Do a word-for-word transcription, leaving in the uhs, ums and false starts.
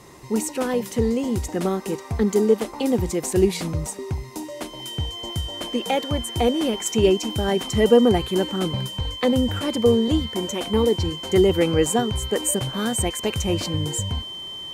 We strive to lead the market and deliver innovative solutions. The Edwards N E X T eighty-five turbomolecular pump, an incredible leap in technology, delivering results that surpass expectations.